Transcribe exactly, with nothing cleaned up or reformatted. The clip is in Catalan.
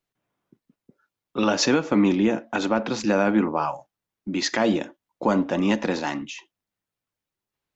La seva família es va traslladar a Bilbao, Biscaia, quan tenia tres anys.